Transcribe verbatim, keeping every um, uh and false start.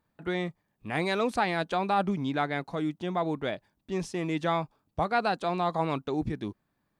အတွင်းနိုင်ငံလုံးဆိုင်ရာကျောင်းသားထုညီလာခံခေါ်ယူကျင်းပဖို့အတွက်ပြင်ဆင်နေကြောင်းဘကသကျောင်းသားခေါင်းဆောင်တဦးဖြစ်သူ